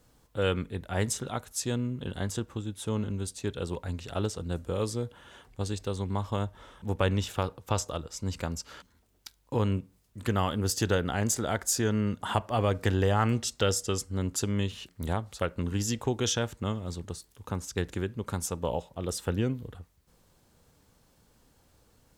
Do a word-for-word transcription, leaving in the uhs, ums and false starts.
ähm, in Einzelaktien, in Einzelpositionen investiert, also eigentlich alles an der Börse, was ich da so mache, wobei nicht fa- fast alles, nicht ganz. Und genau, investiere da in Einzelaktien, habe aber gelernt, dass das ein ziemlich, ja, ist halt ein Risikogeschäft, ne? Also das, du kannst Geld gewinnen, du kannst aber auch alles verlieren oder